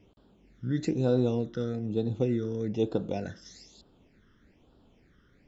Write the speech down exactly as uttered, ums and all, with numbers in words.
Richard Hilton, Jennifer Yeo, Jacob Ballas